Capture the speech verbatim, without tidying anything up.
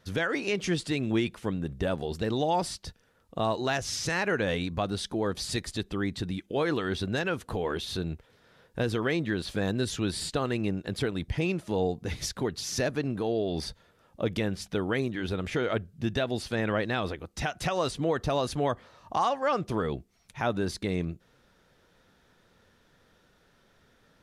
It's a very interesting week from the Devils. They lost uh, last Saturday by the score of six to three to the Oilers. And then, of course, and as a Rangers fan, this was stunning and, and certainly painful. They scored seven goals against the Rangers. And I'm sure the Devils fan right now is like, well, t- tell us more, tell us more. I'll run through how this game